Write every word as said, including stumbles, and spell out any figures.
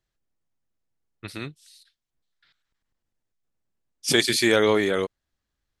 Ujú. Sí, sí, sí, algo vi, algo.